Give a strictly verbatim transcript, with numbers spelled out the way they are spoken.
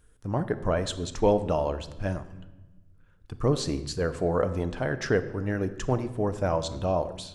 The market price was twelve dollars the pound. The proceeds, therefore, of the entire trip were nearly twenty-four thousand dollars.